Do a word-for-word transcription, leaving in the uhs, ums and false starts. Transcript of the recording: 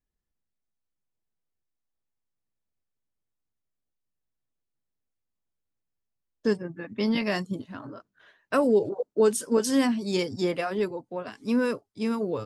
对对对，边界感挺强的。哎，我我我之我之前也也了解过波兰，因为因为我